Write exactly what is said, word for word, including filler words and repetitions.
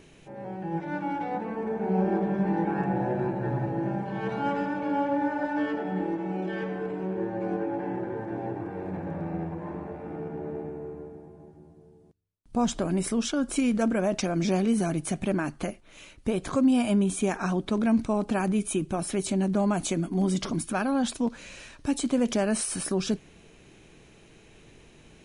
Poštovani slušalci, dobro večer vam želi Zorica Premate. Petkom je emisija Autogram po tradiciji posvećena domaćem muzičkom stvaralaštvu, pa ćete večeras slušati